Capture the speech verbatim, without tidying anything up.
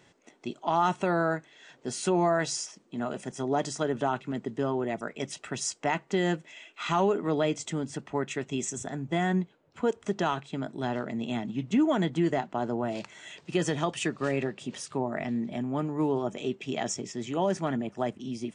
the author, the source, you know, if it's a legislative document, the bill, whatever, its perspective, how it relates to and supports your thesis, and then put the document letter in the end. You do want to do that, by the way, because it helps your grader keep score. And, and one rule of A P essays is you always want to make life easy